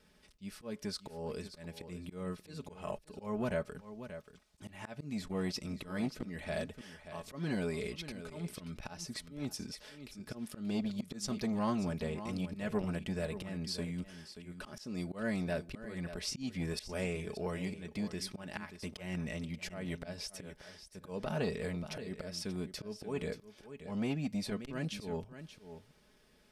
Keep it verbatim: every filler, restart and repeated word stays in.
Do you feel like this goal is benefiting your physical health or whatever? Or whatever. And having these worries ingrained from your head uh, from an early age can come from past experiences, can come from maybe you did something wrong one day and you never want to do that again, so you so you're constantly worrying that people are going to perceive you this way, or you're going to do this one act again, and you try your best to, to go about it and try your best to, to avoid it. Or maybe these are parental